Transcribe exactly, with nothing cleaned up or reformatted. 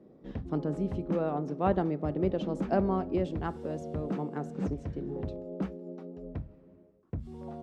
Fantasiefigur und so weiter. Mir bei der Metaschoss immer irgendetwas, wo man ausgesetzt hat.